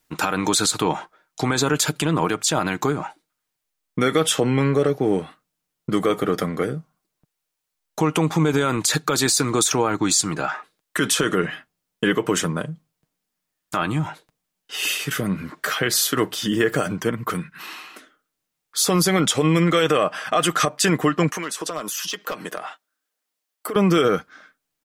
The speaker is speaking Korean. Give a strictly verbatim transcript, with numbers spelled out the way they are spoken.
다른 곳에서도 구매자를 찾기는 어렵지 않을 거요. 내가 전문가라고 누가 그러던가요? 골동품에 대한 책까지 쓴 것으로 알고 있습니다. 그 책을 읽어보셨나요? 아니요. 이런, 갈수록 이해가 안 되는군. 선생은 전문가에다 아주 값진 골동품을 소장한 수집가입니다. 그런데